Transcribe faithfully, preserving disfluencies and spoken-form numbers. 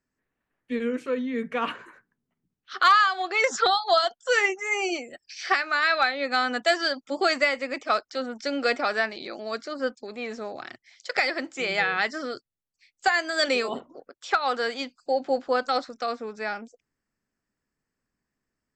比如说浴缸啊，我跟你说，我最近还蛮爱玩浴缸的，但是不会在这个挑就是真格挑战里用，我就是徒弟的时候玩，就感觉很解压，就是在那里我跳着一泼泼泼，到处到处这样子。